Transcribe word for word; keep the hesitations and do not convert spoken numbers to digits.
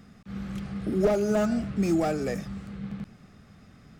Walang mi wale.